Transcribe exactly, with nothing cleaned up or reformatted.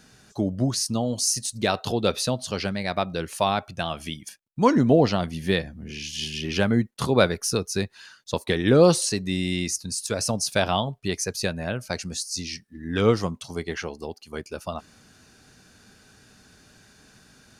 qu'au bout, sinon, si tu te gardes trop d'options, tu ne seras jamais capable de le faire puis d'en vivre. Moi, l'humour, j'en vivais. J'ai jamais eu de trouble avec ça, tu sais. Sauf que là, c'est, des, c'est une situation différente puis exceptionnelle. Fait que je me suis dit, là, je vais me trouver quelque chose d'autre qui va être le fun.